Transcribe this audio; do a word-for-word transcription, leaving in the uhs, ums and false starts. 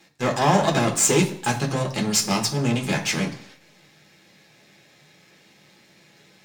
They're all about safe, ethical, and responsible manufacturing.